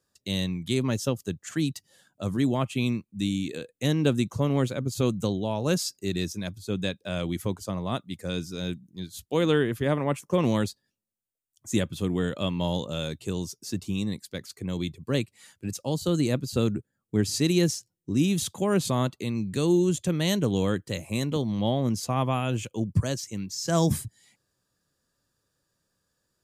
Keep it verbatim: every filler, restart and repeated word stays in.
and gave myself the treat of rewatching the uh, end of the Clone Wars episode, The Lawless. It is an episode that uh, we focus on a lot because, uh, you know, spoiler, if you haven't watched the Clone Wars, it's the episode where uh, Maul uh, kills Satine and expects Kenobi to break. But it's also the episode where Sidious leaves Coruscant and goes to Mandalore to handle Maul and Savage Opress himself.